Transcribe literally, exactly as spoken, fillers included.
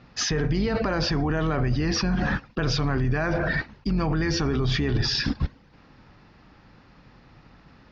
servía para asegurar la belleza, personalidad y nobleza de los fieles.